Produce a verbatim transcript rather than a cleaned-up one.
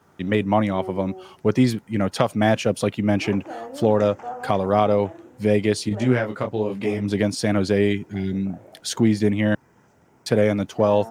made money off of them. With these, you know, tough matchups, like you mentioned, Florida, Colorado, Vegas, you do have a couple of games against San Jose um, squeezed in here today on the twelfth.